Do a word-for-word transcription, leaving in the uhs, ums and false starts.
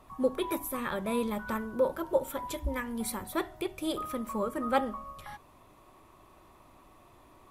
Mục đích đặt ra ở đây là toàn bộ các bộ phận chức năng như sản xuất, tiếp thị, phân phối vân vân.